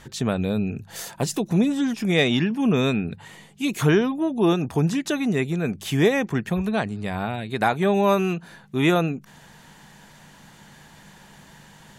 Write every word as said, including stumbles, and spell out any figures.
그렇지만은 아직도 국민들 중에 일부는 이게 결국은 본질적인 얘기는 기회 불평등 아니냐. 이게 나경원 의원